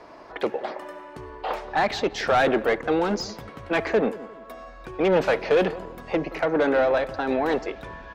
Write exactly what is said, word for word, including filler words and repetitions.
I actually tried to break them once, and I couldn't. And even if I could, they'd be covered under our lifetime warranty.